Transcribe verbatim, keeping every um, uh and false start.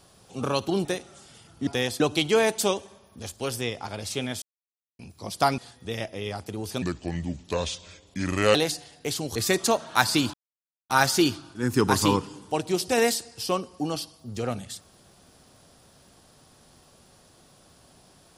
rotunde. Lo que yo he hecho, después de agresiones constantes, de eh, atribución de conductas irreales, es un es hecho así, así, silencio, por así, favor. Porque ustedes son unos llorones.